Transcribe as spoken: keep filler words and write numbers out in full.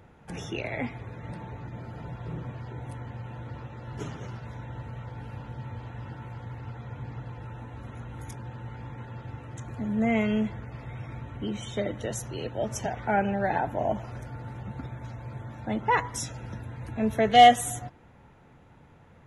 Here. And then you should just be able to unravel like that. And for this,